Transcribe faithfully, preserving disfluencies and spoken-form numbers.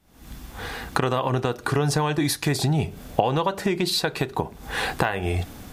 그러다 어느덧 그런 생활도 익숙해지니 언어가 트이기 시작했고 다행히